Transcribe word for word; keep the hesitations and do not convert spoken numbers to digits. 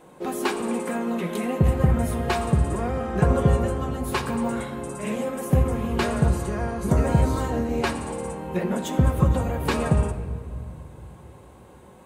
Pasa comunicando que quiere tenerme a su lado, dándole, dándole en su cama. Ella me está imaginando, no me llama de día, de noche una fotografía.